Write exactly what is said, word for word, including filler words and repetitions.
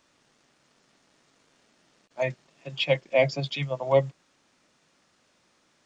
I had checked Access Gmail on the web